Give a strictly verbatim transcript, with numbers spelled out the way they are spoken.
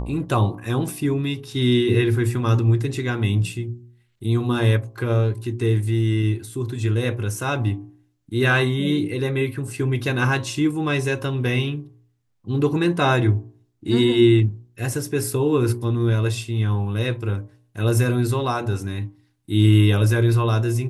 Então, é um filme que ele foi filmado muito antigamente, em uma época que teve surto de lepra, sabe? E aí Sim. ele é meio que um filme que é narrativo, mas é também um documentário. Uhum. E essas pessoas, quando elas tinham lepra, elas eram isoladas, né? E elas eram isoladas em